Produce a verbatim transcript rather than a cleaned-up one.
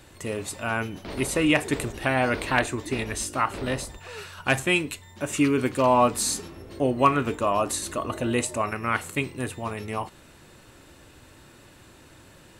Um, you say you have to compare a casualty and a staff list. I think a few of the guards, or one of the guards, has got like a list on him, and I think there's one in the office.